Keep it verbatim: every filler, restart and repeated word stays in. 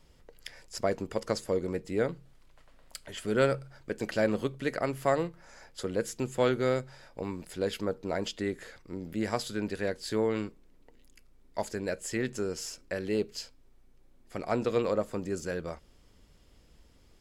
zweiten Podcast-Folge mit dir. Ich würde mit einem kleinen Rückblick anfangen zur letzten Folge, um vielleicht mit einem Einstieg, wie hast du denn die Reaktion auf den Erzähltes erlebt? Von anderen oder von dir selber?